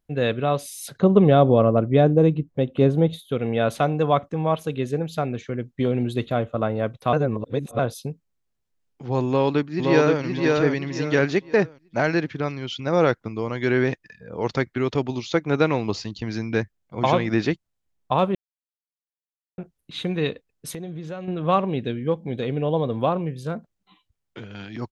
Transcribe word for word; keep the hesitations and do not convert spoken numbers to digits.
de biraz sıkıldım ya bu aralar. Bir yerlere gitmek, gezmek istiyorum ya. Sen de vaktin varsa gezelim sen de şöyle bir önümüzdeki ay falan ya. Bir tatil olalım. Ne istersin? Vallahi olabilir ya. Önümüzdeki ay benim izin gelecek de. Nereleri planlıyorsun? Ne var aklında? Ona göre bir e, ortak bir rota bulursak neden olmasın, ikimizin de hoşuna Abi, gidecek. abi şimdi senin vizen var mıydı, yok muydu? Emin olamadım. Var mı vizen? Ee, yok